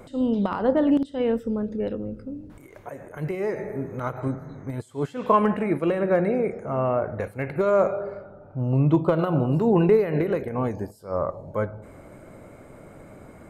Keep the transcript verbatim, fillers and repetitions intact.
కొంచెం బాధ కలిగించాయో సుమంత్ గారు మీకు? అంటే నాకు నేను సోషల్ కామెంటరీ ఇవ్వలేను కానీ డెఫినెట్గా ముందు కన్నా ముందు ఉండేయండి, లైక్ యూనో దిస్ బట్